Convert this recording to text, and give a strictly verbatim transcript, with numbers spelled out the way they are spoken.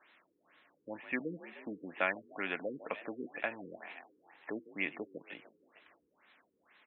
When students see design through the lens of physics and math, they see it differently.